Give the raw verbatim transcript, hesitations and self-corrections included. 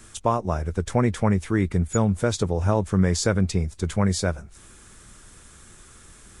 Spotlight at the twenty twenty-three Cannes Film Festival held from May seventeenth to twenty-seventh.